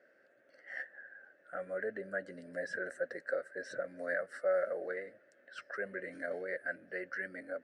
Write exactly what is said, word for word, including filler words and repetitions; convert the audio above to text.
I'm already imagining myself at a cafe somewhere far away, scribbling away and daydreaming about